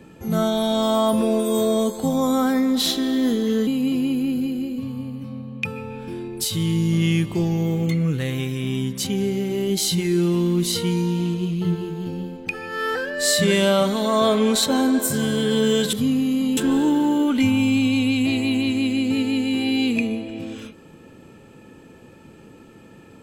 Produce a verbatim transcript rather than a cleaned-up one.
南无观世音，积功累劫修行，向善自意助力。